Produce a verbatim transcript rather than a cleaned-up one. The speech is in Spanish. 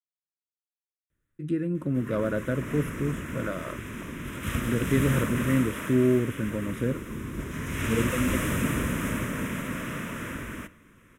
Quieren como que abaratar costos para invertirlos de repente en los tours, en conocer. Pero